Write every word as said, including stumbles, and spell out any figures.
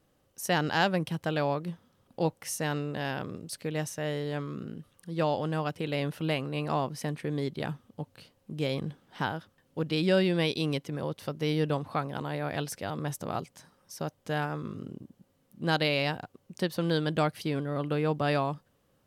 sen även katalog. Och sen eh, skulle jag säga eh, jag och några till är en förlängning av Century Media och Gain här. Och det gör ju mig inget emot, för det är ju de genrerna jag älskar mest av allt. Så att um, när det är typ som nu med Dark Funeral, då jobbar jag